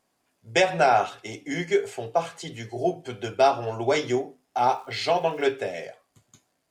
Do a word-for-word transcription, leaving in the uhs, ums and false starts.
Bernard et Hugues font partie du groupe de barons loyaux à Jean d'Angleterre.